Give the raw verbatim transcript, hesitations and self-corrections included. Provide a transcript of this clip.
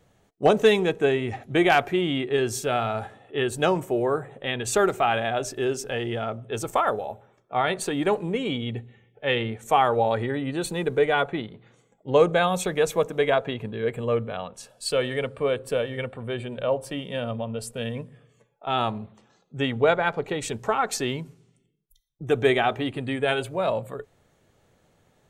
One thing that the Big I P is, uh, is known for and is certified as is a, uh, is a firewall. All right, so you don't need a firewall here, you just need a Big I P. Load balancer, guess what the Big I P can do? It can load balance. So you're going to put, uh, you're going to provision L T M on this thing. Um, the web application proxy, the Big I P can do that as well. For